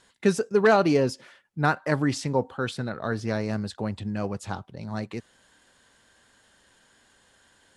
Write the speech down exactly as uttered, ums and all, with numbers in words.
because the reality is not every single person at R Z I M is going to know what's happening. Like it,